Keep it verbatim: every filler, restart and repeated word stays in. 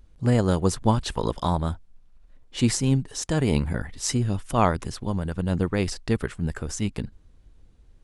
Layla was watchful of Alma. She seemed studying her to see how far this woman of another race differed from the Kosekin.